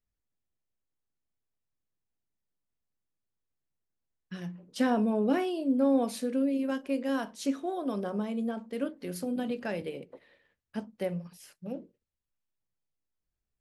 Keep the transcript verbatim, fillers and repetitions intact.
あ、じゃあもうワインの種類分けが地方の名前になってるっていう、そんな理解で合ってます？